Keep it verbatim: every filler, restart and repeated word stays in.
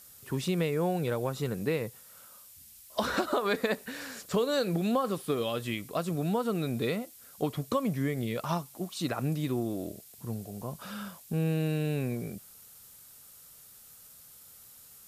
조심해용이라고 하시는데 왜 저는 못 맞았어요. 아직 아직 못 맞았는데 어 독감이 유행이에요. 아 혹시 람디도 그런 건가? 음